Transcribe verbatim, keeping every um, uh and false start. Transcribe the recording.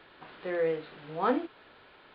there is one